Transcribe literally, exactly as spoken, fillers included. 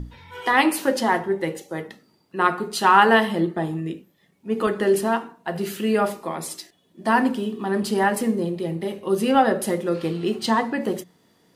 Thanks for chat with expert నాకు చాలా help అయింది. మీకు తెలుసా, అది ఫ్రీ ఆఫ్ కాస్ట్. దానికి మనం చేయాల్సింది ఏంటి అంటే ఒజీవా వెబ్సైట్లోకి వెళ్ళి చాట్ విత్ ఎక్స్పర్ట్